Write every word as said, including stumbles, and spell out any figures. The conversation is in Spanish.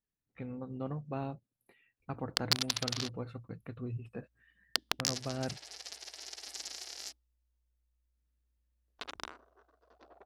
que no, no nos va a aportar mucho al grupo eso que, que tú dijiste. No nos va a dar.